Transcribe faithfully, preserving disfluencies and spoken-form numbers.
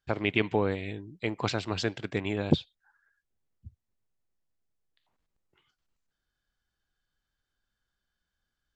pasar mi tiempo en, en cosas más entretenidas.